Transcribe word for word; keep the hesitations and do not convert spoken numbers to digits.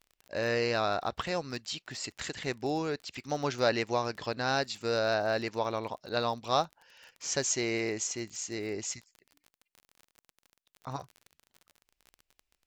Et euh, après, on me dit que c'est très très beau. Typiquement, moi, je veux aller voir Grenade, je veux euh, aller voir l'Al- l'Alhambra. Ça, c'est, c'est, c'est, c'est- ah,